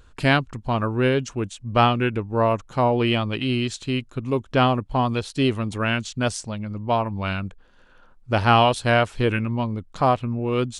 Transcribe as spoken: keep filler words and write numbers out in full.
Camped upon a ridge which bounded a broad coulee on the east, he could look down upon the Stevens ranch nestling in the bottomland. The house, half hidden among the cottonwoods,